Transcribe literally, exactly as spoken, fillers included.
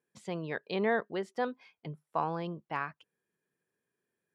your inner wisdom and falling back